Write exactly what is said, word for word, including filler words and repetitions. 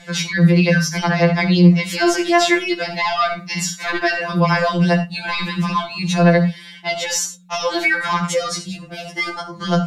watching your videos, kind of, I mean, it feels like yesterday, but now I'm, it's kind of been a while that you and I have been following each other, and just all of your cocktails, you make them look